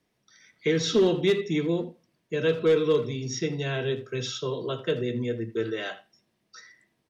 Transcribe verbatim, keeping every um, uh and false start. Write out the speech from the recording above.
e il suo obiettivo era quello di insegnare presso l'Accademia di Belle Arti.